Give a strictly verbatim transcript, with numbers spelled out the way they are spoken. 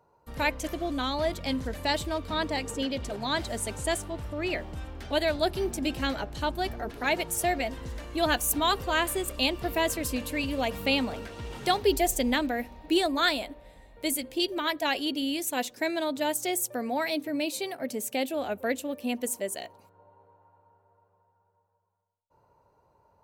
Practicable knowledge and professional contacts needed to launch a successful career. Whether looking to become a public or private servant, you'll have small classes and professors who treat you like family. Don't be just a number, be a lion. Visit piedmont.edu slash criminal justice for more information or to schedule a virtual campus visit.